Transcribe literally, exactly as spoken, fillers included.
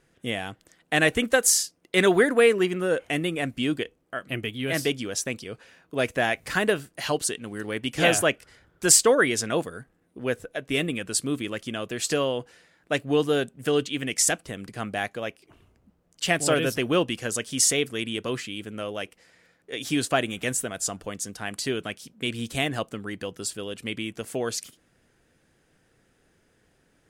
Yeah. And I think that's, in a weird way, leaving the ending ambigu- or ambiguous. Ambiguous, thank you. Like, that kind of helps it in a weird way because, yeah. like, the story isn't over with at the ending of this movie. Like, you know, there's still, like, will the village even accept him to come back? Like, chances well, are that they will because, like, he saved Lady Eboshi, even though, like, he was fighting against them at some points in time, too. And, like, maybe he can help them rebuild this village. Maybe the Force...